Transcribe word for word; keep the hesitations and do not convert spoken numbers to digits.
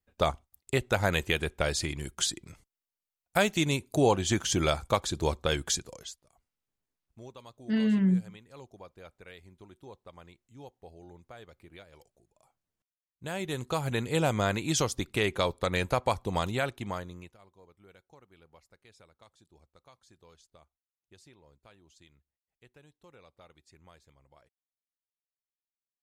että hänet jätettäisiin yksin. Äitini kuoli syksyllä kaksituhattayksitoista. Muutama kuukausi mm. myöhemmin elokuvateattereihin tuli tuottamani Juoppohullun päiväkirjaelokuvaa. Näiden kahden elämääni isosti keikauttaneen tapahtuman jälkimainingit alkoivat lyödä korville vasta kesällä kaksituhattakaksitoista, ja silloin tajusin, että nyt todella tarvitsin maiseman vaihtoa.